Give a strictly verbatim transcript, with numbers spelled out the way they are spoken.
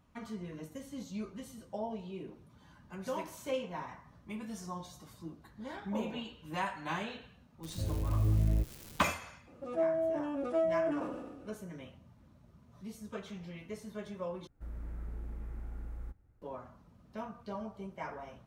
To do this. This is you. This is all you. I'm Don't thinking, say that. Maybe this is all just a fluke. No. Maybe that night was just a one-off. No, no, no, no. Listen to me. This is what you. This is what you've always. For. Don't don't think that way.